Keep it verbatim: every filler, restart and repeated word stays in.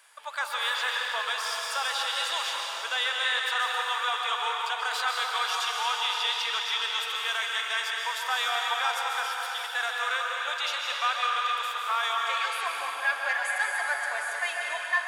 To pokazuje, że ten pomysł wcale się nie zużył. Wydajemy co roku nowy audiobook, zapraszamy gości, młodzież, dzieci, rodziny do studia Radia Gdańsk. Powstają bogactwo kaszubskiej literatury. Ludzie się tym bawią, ludzie to słuchają. Io sono un branco e non senza